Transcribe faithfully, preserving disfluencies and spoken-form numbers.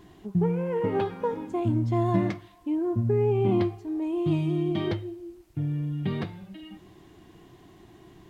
Aware of the danger you bring to me.